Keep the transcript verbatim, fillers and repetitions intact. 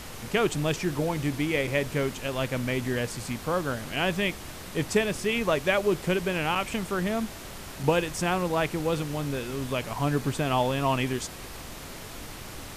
coach unless you're going to be a head coach at like a major S E C program. And I think if Tennessee, like that would could have been an option for him, but it sounded like it wasn't one that was like one hundred percent all in on either